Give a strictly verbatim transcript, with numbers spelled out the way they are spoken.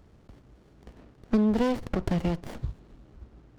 Андрей Путорец.